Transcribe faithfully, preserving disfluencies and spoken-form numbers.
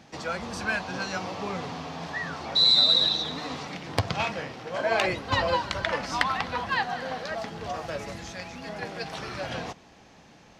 C'è chi si mette, se andiamo a buono. Vabbè, dai, vabbè, sto dicendo che tre